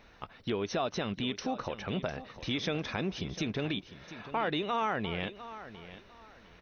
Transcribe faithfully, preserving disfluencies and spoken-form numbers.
有效降低出口成本，提升产品竞争力。二零二二年。